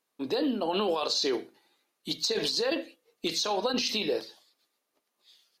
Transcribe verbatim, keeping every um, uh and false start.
Amdan-nneɣ n uɣersiw, yettabzag, yettaweḍ annect ilat.